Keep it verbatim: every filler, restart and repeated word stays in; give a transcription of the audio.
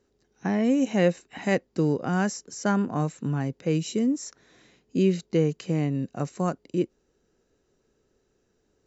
I have had to ask some of my patients if they can afford it